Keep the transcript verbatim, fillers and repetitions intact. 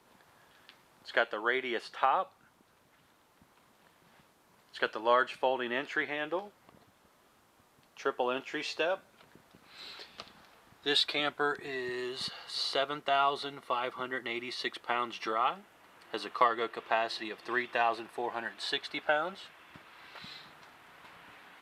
It's got the radius top. It's got the large folding entry handle. Triple entry step. This camper is seven thousand five hundred eighty-six pounds dry. Has a cargo capacity of three thousand four hundred sixty pounds.